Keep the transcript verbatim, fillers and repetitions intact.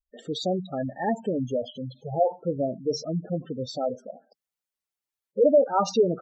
for some time after ingestion to help prevent this uncomfortable side effect. What about osteonecrosis?